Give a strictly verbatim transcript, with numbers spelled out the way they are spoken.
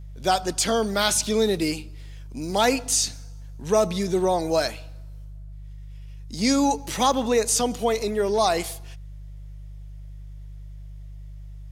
that the term masculinity might rub you the wrong way. You probably at some point in your life